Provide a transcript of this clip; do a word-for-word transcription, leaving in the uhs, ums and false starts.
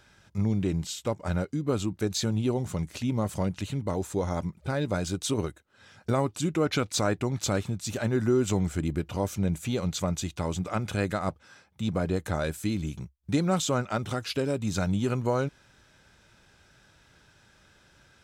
nun den Stopp einer Übersubventionierung von klimafreundlichen Bauvorhaben teilweise zurück. Laut Süddeutscher Zeitung zeichnet sich eine Lösung für die betroffenen vierundzwanzigtausend Anträge ab, die bei der KfW liegen. Demnach sollen Antragsteller, die sanieren wollen,